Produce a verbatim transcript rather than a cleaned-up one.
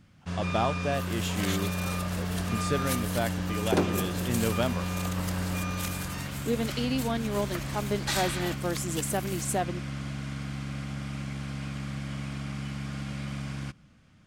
about that issue, considering the fact that the election is in November? We have an eighty-one-year-old incumbent president versus a seventy-seven